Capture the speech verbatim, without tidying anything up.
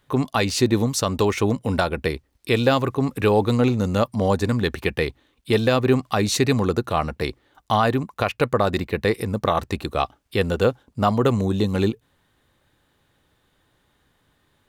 ക്കും ഐശ്വര്യവും സന്തോഷവും ഉണ്ടാകട്ടെ, എല്ലാവർക്കും രോഗങ്ങളിൽ നിന്ന് മോചനം ലഭിക്കട്ടെ, എല്ലാവരും ഐശ്വര്യമുള്ളത് കാണട്ടെ, ആരും കഷ്ടപ്പെടാതിരിക്കട്ടെ എന്ന് പ്രാർത്ഥിക്കുക എന്നത് നമ്മുടെ മൂല്യങ്ങളിൽ